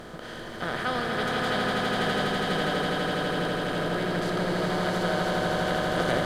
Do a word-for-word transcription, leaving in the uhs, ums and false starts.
How long have you been teaching, you know, Marine school and all that stuff? Okay.